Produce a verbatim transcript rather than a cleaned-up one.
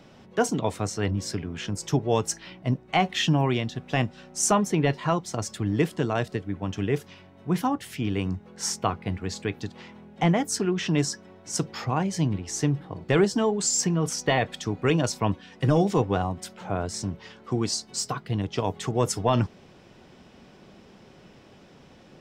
doesn't offer us any solutions towards an action-oriented plan, something that helps us to live the life that we want to live without feeling stuck and restricted. And that solution is surprisingly simple. There is no single step to bring us from an overwhelmed person who is stuck in a job towards one